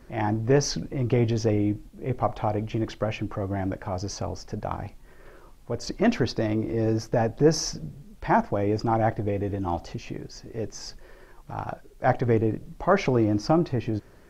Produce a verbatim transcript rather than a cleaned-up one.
And this engages a apoptotic gene expression program that causes cells to die. What's interesting is that this pathway is not activated in all tissues. It's uh, activated partially in some tissues.